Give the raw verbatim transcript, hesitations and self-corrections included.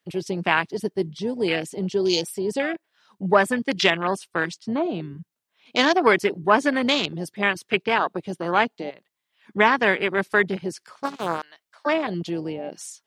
interesting fact is that the Julius in Julius Caesar wasn't the general's first name. In other words, it wasn't a name his parents picked out because they liked it. Rather, it referred to his clan, Clan Julius.